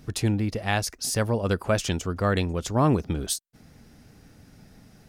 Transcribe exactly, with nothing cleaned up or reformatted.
opportunity to ask several other questions regarding what's wrong with Moose.